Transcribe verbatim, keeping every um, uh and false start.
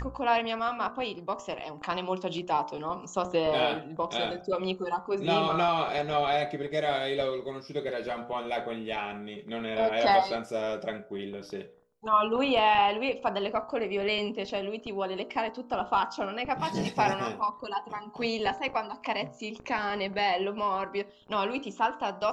coccolare mia mamma. Poi il boxer è un cane molto agitato, no? Non so se Eh, il boxer del eh. tuo amico era così, No, ma no, eh, no, è anche perché era, io l'avevo conosciuto che era già un po' in là con gli anni, non era, ok. era abbastanza tranquillo, sì. No, lui, è, lui fa delle coccole violente, cioè lui ti vuole leccare tutta la faccia, non è capace di fare una coccola tranquilla, sai quando accarezzi il cane, bello, morbido. No, lui ti salta addosso